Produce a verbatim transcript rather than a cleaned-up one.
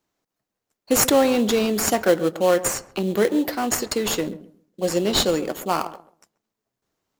Historian James Seccard reports, "In Britain Constitution was initially a flop.